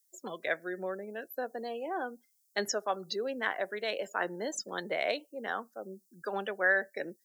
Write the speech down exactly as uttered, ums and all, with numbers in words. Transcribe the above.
milk every morning at seven a.m. And so if I'm doing that every day, if I miss one day, you know, if I'm going to work and